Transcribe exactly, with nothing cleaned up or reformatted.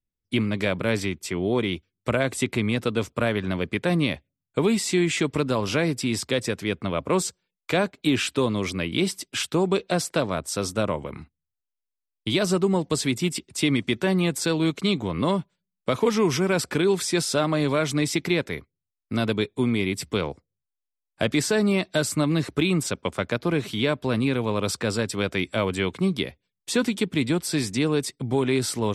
и многообразие теорий, практик и методов правильного питания, вы все еще продолжаете искать ответ на вопрос, как и что нужно есть, чтобы оставаться здоровым. Я задумал посвятить теме питания целую книгу, но, похоже, уже раскрыл все самые важные секреты. Надо бы умерить пыл. Описание основных принципов, о которых я планировал рассказать в этой аудиокниге, все-таки придется сделать более сложным.